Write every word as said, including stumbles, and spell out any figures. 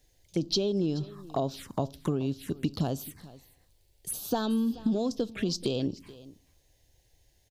the journey of, of grief, because some, most of Christians